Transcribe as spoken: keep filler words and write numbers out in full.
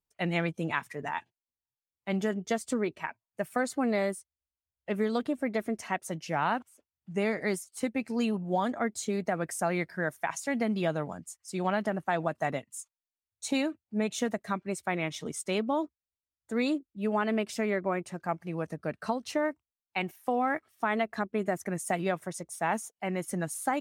and everything after that. And just, just to recap, the first one is, if you're looking for different types of jobs, there is typically one or two that will excel your career faster than the other ones. So you want to identify what that is. Two, make sure the company is financially stable. Three, you want to make sure you're going to a company with a good culture. And four, find a company that's going to set you up for success and it's in a psych